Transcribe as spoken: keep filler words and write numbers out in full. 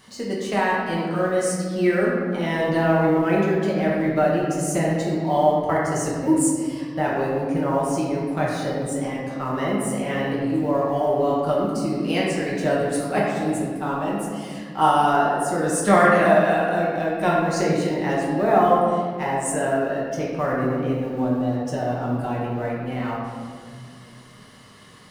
To the chat in earnest here, and a reminder to everybody to send to all participants. That way we can all see your questions and comments, and you are all welcome to answer each other's questions and comments, uh, sort of start a, a, a conversation as well as uh, take part in, in the one that uh, I'm guiding right now.